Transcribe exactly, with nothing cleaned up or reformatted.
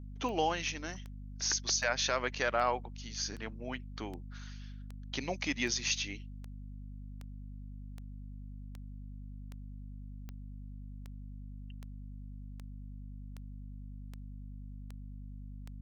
muito longe, né? Você achava que era algo que seria muito... que nunca iria existir.